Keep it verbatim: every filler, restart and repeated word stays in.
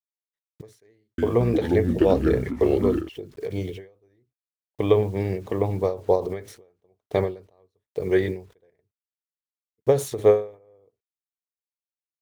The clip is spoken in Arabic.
بُص إيه، كلّهم داخلين في بعض يعني كل ال الرياضة دي كلّهم كلّهم بقى في بعض mix بقى أنت ممكن تعمل اللي أنت عاوزه في التمرين وكده يعني. بس ف